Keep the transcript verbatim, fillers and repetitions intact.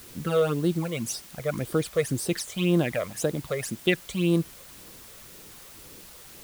the league winnings. I got my first place in sixteen. I got my second place in fifteen.